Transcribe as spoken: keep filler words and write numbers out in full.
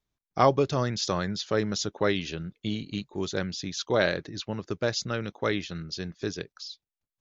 Albert Einstein's famous equation E equals mc squared is one of the best known equations in physics.